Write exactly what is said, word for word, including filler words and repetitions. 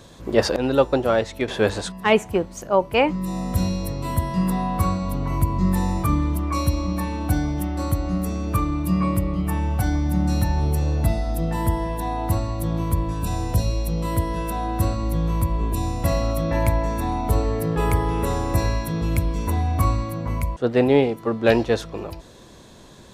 Yes, ఇందులో కొంచెం ice cubes వేసేసుకో. Ice cubes, okay. So దీన్ని ఇప్పుడు బ్లెండ్ చేసుకుందాం.